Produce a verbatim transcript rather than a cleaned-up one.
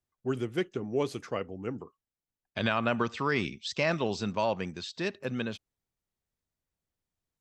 where the victim was a tribal member. And now number three, scandals involving the Stitt administration.